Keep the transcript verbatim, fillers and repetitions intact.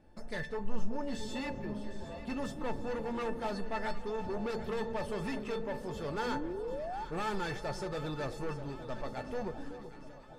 A questão dos municípios que nos procuram, como é o caso de Pacatuba, o metrô que passou vinte anos para funcionar, lá na estação da Vila das Flores do, da Pacatuba,